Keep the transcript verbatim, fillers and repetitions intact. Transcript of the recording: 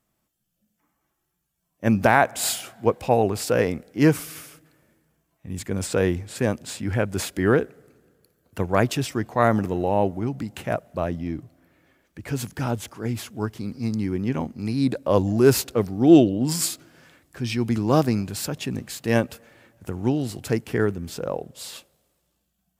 And that's what Paul is saying. If, and he's going to say, since you have the Spirit, the righteous requirement of the law will be kept by you because of God's grace working in you. And you don't need a list of rules because you'll be loving to such an extent that the rules will take care of themselves.